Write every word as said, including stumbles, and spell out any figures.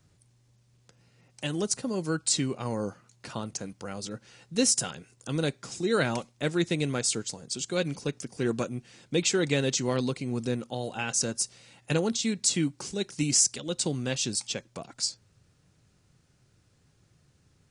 And let's come over to our content browser. This time, I'm going to clear out everything in my search line. So just go ahead and click the clear button. Make sure again that you are looking within all assets. And I want you to click the skeletal meshes checkbox.